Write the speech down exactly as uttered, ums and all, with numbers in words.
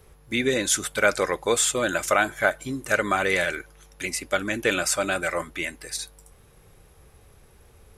Vive en sustrato rocoso en la franja intermareal, principalmente en la zona de rompientes.